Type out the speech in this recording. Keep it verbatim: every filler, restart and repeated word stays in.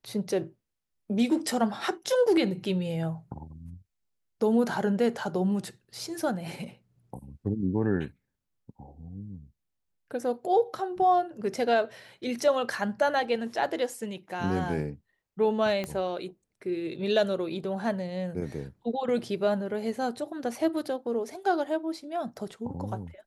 진짜 미국처럼 합중국의 느낌이에요. 어, 너무 다른데 다 너무 저- 신선해. 어, 그럼 이거를, 어, 그래서 꼭 한번 그 제가 일정을 간단하게는 짜드렸으니까 네네. 어, 로마에서 이, 그 밀라노로 이동하는 네네. 그거를 기반으로 해서 조금 더 세부적으로 생각을 해보시면 더 좋을 것 어, 같아요.